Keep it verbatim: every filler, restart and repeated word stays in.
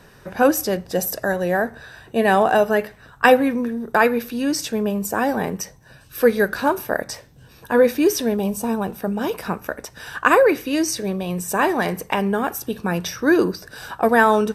posted just earlier, you know, of like, I, re I refuse to remain silent for your comfort. I refuse to remain silent for my comfort. I refuse to remain silent and not speak my truth around